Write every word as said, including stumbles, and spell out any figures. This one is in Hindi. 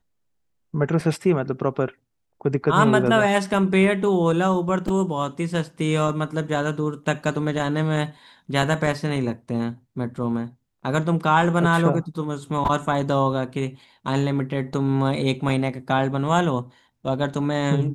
मेट्रो सस्ती है मतलब प्रॉपर, कोई दिक्कत हाँ नहीं होगी मतलब ज्यादा। एज कम्पेयर टू ओला उबर तो वो बहुत ही सस्ती है, और मतलब ज़्यादा दूर तक का तुम्हें जाने में ज़्यादा पैसे नहीं लगते हैं मेट्रो में। अगर तुम कार्ड बना अच्छा। लोगे तो तुम उसमें और फायदा होगा कि अनलिमिटेड तुम एक महीने का कार्ड बनवा लो। तो अगर तुम्हें हम्म।